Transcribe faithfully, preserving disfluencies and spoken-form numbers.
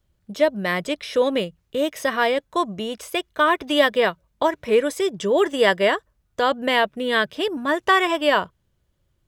जब magic show में एक सहायक को बीच से काट दिया गया और फिर उसे जोड़ दिया गया तब मैं अपनी आँखें मलता रह गया।